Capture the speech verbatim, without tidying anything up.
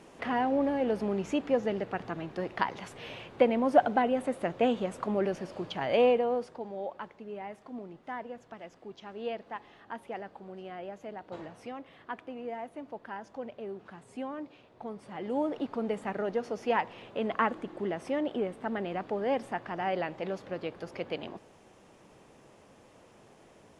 cada uno de los municipios del departamento de Caldas. Tenemos varias estrategias como los escuchaderos, como actividades comunitarias para escucha abierta hacia la comunidad y hacia la población, actividades enfocadas con educación, con salud y con desarrollo social en articulación y de esta manera poder sacar adelante los proyectos que tenemos.